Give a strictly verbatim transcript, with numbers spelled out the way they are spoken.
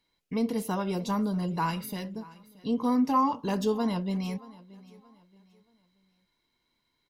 Mentre stava viaggiando nel Dyfed, incontrò la giovane a Venezia